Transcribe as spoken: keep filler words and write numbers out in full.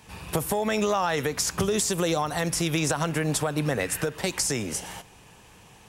Performing live exclusively on M T V's one hundred twenty minutes, the Pixies.